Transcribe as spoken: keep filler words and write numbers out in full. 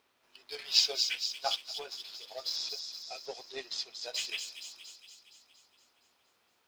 Les demi-soldes narquois et féroces abordaient les soldats saisis.